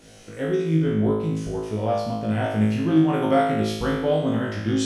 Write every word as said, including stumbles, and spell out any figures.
But everything you've been working for for the last month and a half, and if you really want to go back into spring ball when they're introducing